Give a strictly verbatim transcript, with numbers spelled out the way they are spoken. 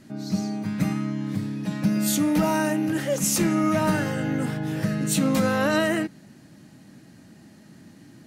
To run, to run, to run.